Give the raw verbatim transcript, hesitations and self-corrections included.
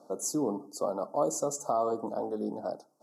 Migration zu einer äußerst haarigen Angelegenheit.